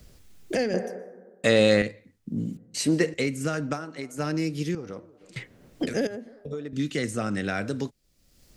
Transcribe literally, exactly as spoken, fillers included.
Evet. Eee, şimdi ecza ben eczaneye giriyorum. Evet. Böyle büyük eczanelerde bu